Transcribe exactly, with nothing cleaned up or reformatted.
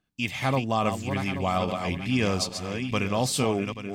it had a lot of really wild ideas, but it also